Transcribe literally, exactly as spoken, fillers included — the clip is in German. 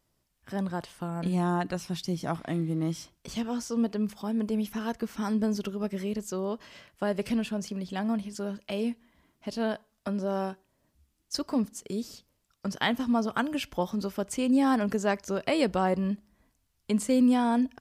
Rennradfahren. Ja, das verstehe ich auch irgendwie nicht. Ich habe auch so mit dem Freund, mit dem ich Fahrrad gefahren bin, so drüber geredet, so, weil wir kennen uns schon ziemlich lange und ich habe so gedacht, ey, hätte unser Zukunfts-Ich uns einfach mal so angesprochen, so vor zehn Jahren und gesagt so, ey, ihr beiden, in zehn Jahren